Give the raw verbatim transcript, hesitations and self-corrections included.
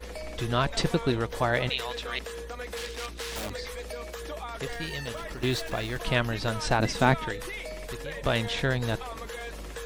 do not typically require any alteration. If the image produced by your camera is unsatisfactory, begin by ensuring that